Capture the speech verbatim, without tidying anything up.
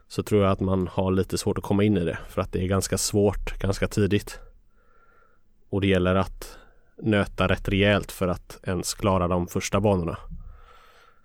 så tror jag att man har lite svårt att komma in i det. För att det är ganska svårt ganska tidigt. Och det gäller att nöta rätt rejält för att ens klara de första banorna.